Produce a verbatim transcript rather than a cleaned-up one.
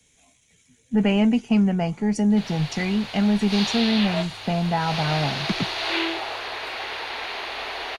The band became the Makers and the Gentry and was eventually renamed Spandau Ballet.